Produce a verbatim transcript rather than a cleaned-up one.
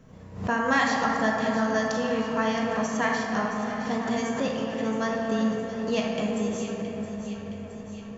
but much of the technology required for such a fantastic improvement didn't yet exist